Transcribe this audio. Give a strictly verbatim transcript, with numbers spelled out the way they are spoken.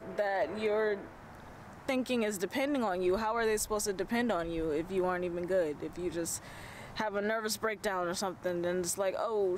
that you're thinking is depending on you. How are they supposed to depend on you if you aren't even good? If you just have a nervous breakdown or something, then it's like, oh